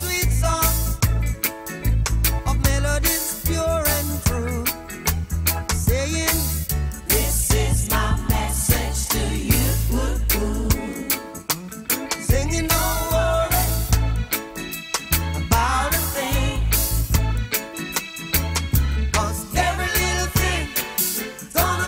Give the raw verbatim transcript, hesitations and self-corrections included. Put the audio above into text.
sweet song of melodies pure and true, saying, this is my message to you. Singing, don't worry about a thing, 'cause every little thing is gonna